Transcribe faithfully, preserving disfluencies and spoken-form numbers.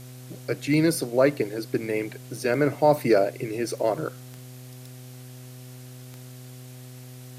A genus of lichen has been named Zamenhofia in his honor.